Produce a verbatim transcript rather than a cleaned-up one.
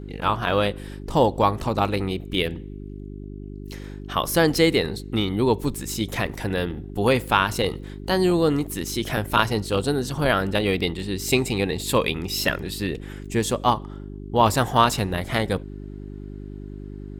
然后还会透光透到另一边。好，虽然这一点你如果不仔细看可能不会发现，但是如果你仔细看发现之后，真的是会让人家有一点就是心情有点受影响，就是觉得说哦，我好像花钱来看一个